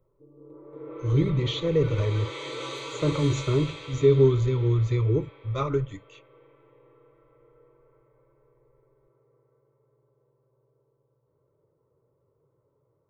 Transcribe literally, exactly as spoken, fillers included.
Rue des Chalets Dresles, cinquante-cinq zéro zéro zéro Bar-le-Duc.